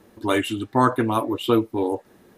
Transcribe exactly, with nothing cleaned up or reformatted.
places. The parking lot was so full.